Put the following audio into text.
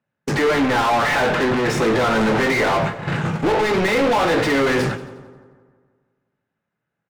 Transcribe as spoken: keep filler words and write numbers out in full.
doing now or had previously done in the video. What we may want to do is